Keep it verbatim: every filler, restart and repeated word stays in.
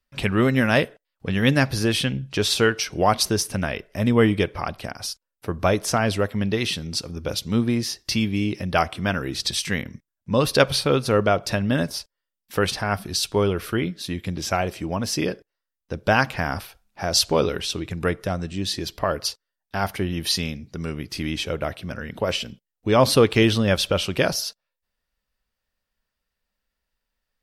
can ruin your night? When you're in that position, just search Watch This Tonight anywhere you get podcasts for bite-sized recommendations of the best movies, T V, and documentaries to stream. Most episodes are about ten minutes. First half is spoiler-free, so you can decide if you want to see it. The back half has spoilers, so we can break down the juiciest parts after you've seen the movie, T V show, documentary in question. We also occasionally have special guests.